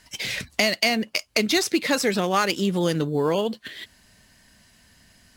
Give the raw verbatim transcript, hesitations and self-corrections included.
And and and just because there's a lot of evil in the world,